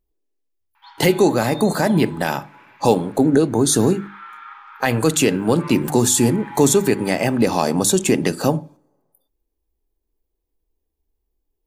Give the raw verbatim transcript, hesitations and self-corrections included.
Thấy cô gái cũng khá niềm nở, Hùng cũng đỡ bối rối. Anh có chuyện muốn tìm cô Xuyến, cô giúp việc nhà em để hỏi một số chuyện được không?